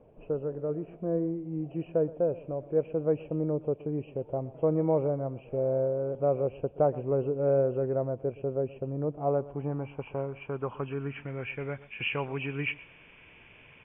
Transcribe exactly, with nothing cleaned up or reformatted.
Myślę, że graliśmy i, i dzisiaj też. No, pierwsze dwadzieścia minut oczywiście tam, co nie może nam się zdarzać się tak źle, że, że gramy pierwsze dwadzieścia minut, ale później myślę, że się dochodziliśmy do siebie, że się obudziliśmy.